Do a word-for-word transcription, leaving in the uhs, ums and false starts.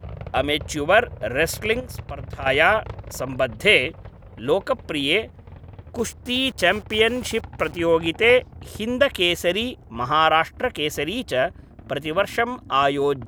अमेच्युवर् रेस्लिङ्ग् स्पर्धाया सम्बद्धे लोकप्रिये कुश्तीचैम्पियन्शिप्प्रतियोगिते हिन्दकेसरी महाराष्ट्रकेसरी च प्रतिवर्षम् आयोज्यते।